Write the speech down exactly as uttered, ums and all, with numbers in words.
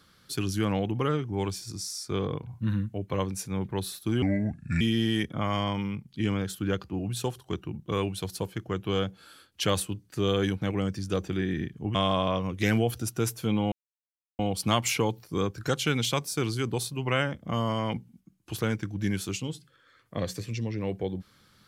се развива много добре. Говоря си с mm-hmm. управници на въпроса студио и а, имаме студия като Ubisoft, което, Ubisoft София, което е част от и от най-големите издатели. Uh, GameLoft, естествено, Snapshot, uh, така че нещата се развиват доста добре uh, последните години всъщност. Uh, естествено, че може и много по-добре.